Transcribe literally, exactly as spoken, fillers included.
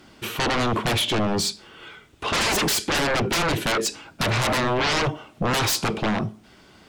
Following questions. Please explain the benefits of having one master plan.